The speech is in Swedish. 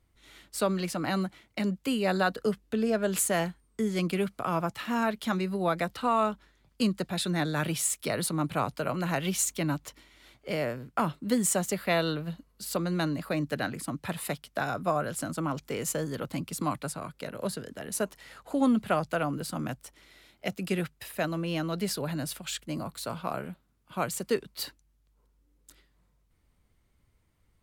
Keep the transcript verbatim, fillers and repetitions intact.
Som liksom en, en delad upplevelse i en grupp av att här kan vi våga ta interpersonella risker som man pratar om. Den här risken att eh, ja, visa sig själv som en människa, inte den liksom perfekta varelsen som alltid säger och tänker smarta saker och så vidare. Så att hon pratar om det som ett, ett gruppfenomen och det är så hennes forskning också har, har sett ut.